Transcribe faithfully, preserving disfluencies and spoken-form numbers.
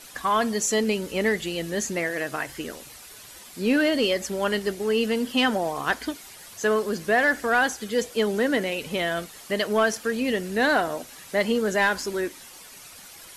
condescending energy in this narrative, I feel. You idiots wanted to believe in Camelot, so it was better for us to just eliminate him than it was for you to know that he was absolute